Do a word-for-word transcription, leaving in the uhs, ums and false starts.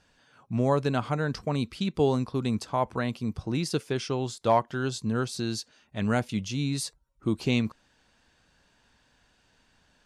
More than one hundred twenty people, including top-ranking police officials, doctors, nurses, and refugees who came